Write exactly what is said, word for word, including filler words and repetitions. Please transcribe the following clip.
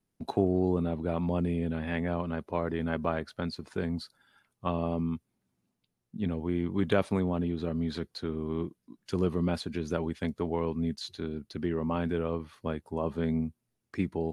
cool and I've got money and I hang out and I party and I buy expensive things. Um, you know, we, we definitely want to use our music to deliver messages that we think the world needs to, to be reminded of, like loving people,